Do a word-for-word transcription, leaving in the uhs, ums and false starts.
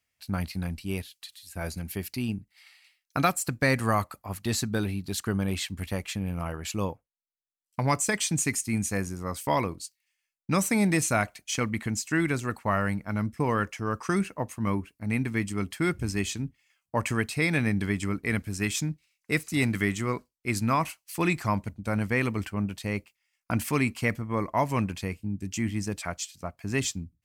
to nineteen ninety-eight to two thousand fifteen. And that's the bedrock of disability discrimination protection in Irish law. And what Section sixteen says is as follows. Nothing in this Act shall be construed as requiring an employer to recruit or promote an individual to a position or to retain an individual in a position if the individual is not fully competent and available to undertake and fully capable of undertaking the duties attached to that position,